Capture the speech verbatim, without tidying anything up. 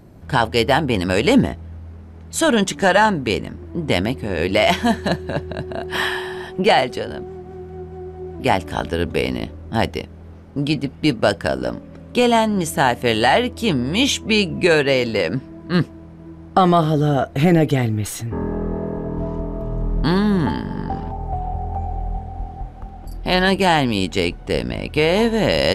Kavga eden benim, öyle mi? Sorun çıkaran benim. Demek öyle. Gel canım. Gel kaldır beni. Hadi. Gidip bir bakalım. Gelen misafirler kimmiş bir görelim. Hı. Ama hala Hena gelmesin. Hmm. Hena gelmeyecek demek. Evet.